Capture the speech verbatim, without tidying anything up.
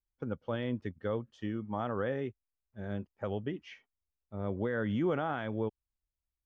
in the plane to go to Monterey and Pebble Beach, uh, where you and I will